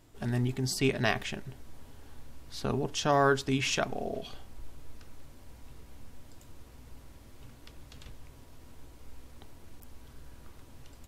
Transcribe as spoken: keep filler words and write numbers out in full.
and then you can see it in action. So we'll charge the shovel.